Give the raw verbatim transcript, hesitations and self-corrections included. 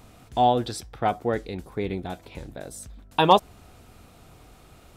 all just prep work in creating that canvas. I'm also